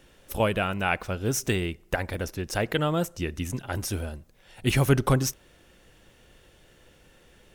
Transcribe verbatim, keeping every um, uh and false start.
Freude an der Aquaristik. Danke, dass du dir Zeit genommen hast, dir diesen anzuhören. Ich hoffe, du konntest